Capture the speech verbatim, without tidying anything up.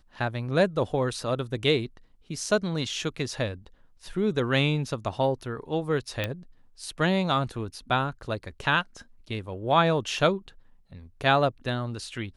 Having led the horse out of the gate, he suddenly shook his head, threw the reins of the halter over its head, sprang onto its back like a cat, gave a wild shout, and galloped down the street.